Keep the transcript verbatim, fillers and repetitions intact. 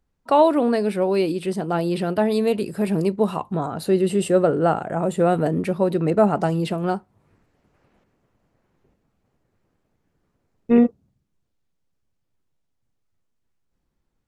高中那个时候我也一直想当医生，但是因为理科成绩不好嘛，所以就去学文了。然后学完文之后就没办法当医生了。嗯，